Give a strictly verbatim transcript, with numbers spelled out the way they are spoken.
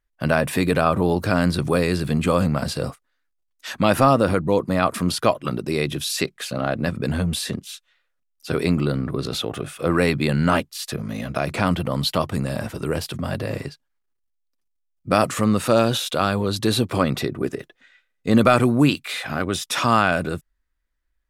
and I'd figured out all kinds of ways of enjoying myself. My father had brought me out from Scotland at the age of six, and I'd never been home since. So England was a sort of Arabian Nights to me, and I counted on stopping there for the rest of my days. But from the first, I was disappointed with it. In about a week, I was tired of